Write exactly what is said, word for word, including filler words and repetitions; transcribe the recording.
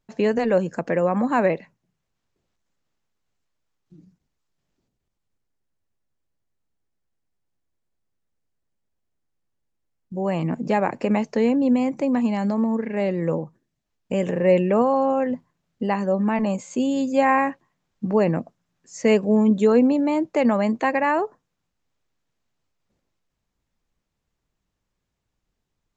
desafíos de lógica, pero vamos a ver. Bueno, ya va, que me estoy en mi mente imaginándome un reloj. El reloj, las dos manecillas. Bueno, según yo en mi mente, noventa grados.